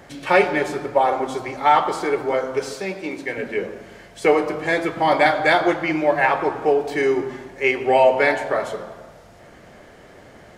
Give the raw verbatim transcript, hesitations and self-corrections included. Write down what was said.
tightness at the bottom, which is the opposite of what the sinking is going to do. So it depends upon that. That would be more applicable to a raw bench presser.